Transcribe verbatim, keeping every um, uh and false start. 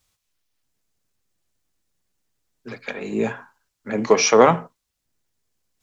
زكريا مات جوه الشجرة.